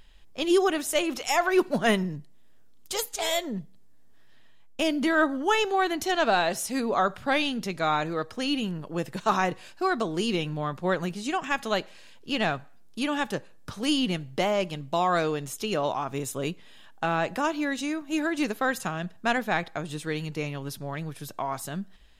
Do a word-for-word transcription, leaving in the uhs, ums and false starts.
And he would have saved everyone. Just ten. And there are way more than ten of us who are praying to God, who are pleading with God, who are believing, more importantly, because you don't have to like, you know, you don't have to plead and beg and borrow and steal, obviously. Uh, God hears you. He heard you the first time. Matter of fact, I was just reading in Daniel this morning, which was awesome.